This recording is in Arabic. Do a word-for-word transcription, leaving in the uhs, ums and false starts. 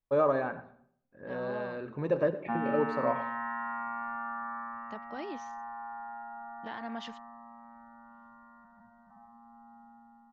صغيره يعني. آه، اه. الكوميديا بتاعتها حلوه قوي بصراحه. طب كويس. لا انا ما شفت.